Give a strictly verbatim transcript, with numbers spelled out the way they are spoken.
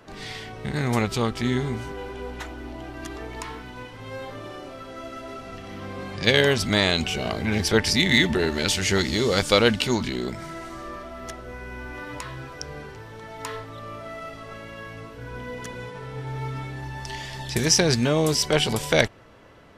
I want to talk to you. There's Manchong. Didn't expect to see you, Brandmaster. Show you. I thought I'd killed you. See, this has no special effect.